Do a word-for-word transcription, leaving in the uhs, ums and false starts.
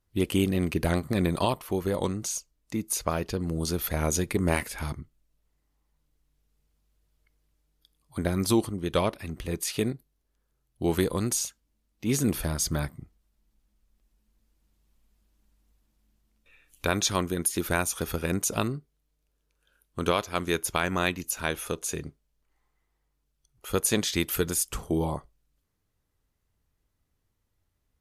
Wir gehen in Gedanken in den Ort, wo wir uns die zweite Mose-Verse gemerkt haben. Und dann suchen wir dort ein Plätzchen, wo wir uns diesen Vers merken. Dann schauen wir uns die Versreferenz an und dort haben wir zweimal die Zahl vierzehn. vierzehn steht für das Tor.